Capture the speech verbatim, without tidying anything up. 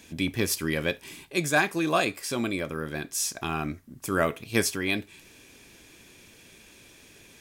deep history of it, exactly like so many other events um, throughout history. And